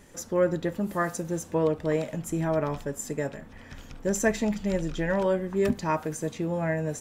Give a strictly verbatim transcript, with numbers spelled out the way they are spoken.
Explore the different parts of this boilerplate and see how it all fits together. This section contains a general overview of topics that you will learn in this